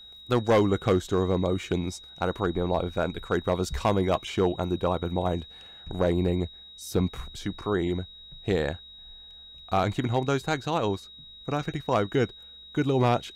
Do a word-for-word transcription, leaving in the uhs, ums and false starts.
the roller coaster of emotions at a premium live event. The Creed brothers coming up short, and the Diamond Mine reigning some supreme here. Uh, and keeping hold of those tag titles for nine fifty-five. Good. Good little match.